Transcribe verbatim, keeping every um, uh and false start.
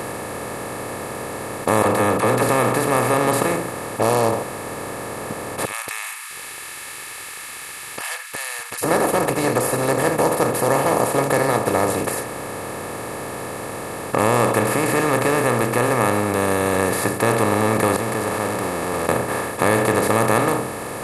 اه انت طب انت طبعا بتسمع افلام مصري؟ اه سمعت افلام كتير، بس اللي بحبه اكتر بصراحة افلام كريم عبد العزيز. اه كان في فيلم كده كان بيتكلم عن آه، الستات وان هم متجوزين كذا حد وحاجات كده، سمعت عنه؟